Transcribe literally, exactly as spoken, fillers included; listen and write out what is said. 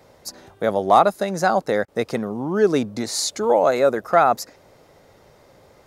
We have a lot of things out there that can really destroy other crops.